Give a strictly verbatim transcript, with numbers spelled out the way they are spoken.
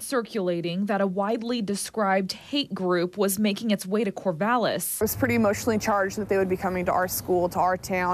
circulating that a widely described hate group was making its way to Corvallis. It was pretty emotionally charged that they would be coming to our school, to our town.